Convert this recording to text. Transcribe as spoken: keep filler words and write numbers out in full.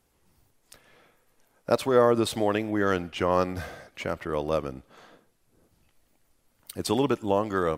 That's where we are this morning. We are in John chapter eleven. It's a little bit longer a